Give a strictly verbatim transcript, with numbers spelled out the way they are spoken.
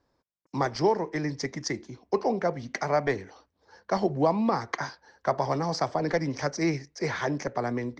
Majoro e leng tsekitseki o tlo nka boikarabelo ka ho bua maka kapa hona ho sa fane ka dintlha tse tse hantle parlamenteng.